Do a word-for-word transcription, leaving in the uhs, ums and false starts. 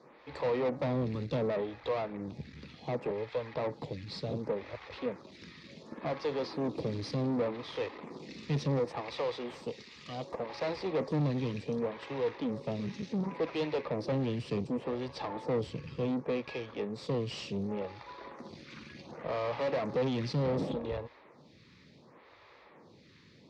Miko 又帮我们带来一段他九月份到孔山的影片。那这个是孔山冷水，被称为长寿之水。那孔山是一个天然涌泉涌出的地方，这边的孔山原水据说是长寿水，喝一杯可以延寿十年，呃，喝两杯延寿十年。